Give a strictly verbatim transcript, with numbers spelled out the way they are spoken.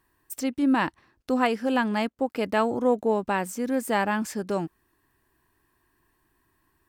स्ट्रिपिमा दहाय होलांनाय पॅकेटआव रग' बाजि रोजा रांसो दं.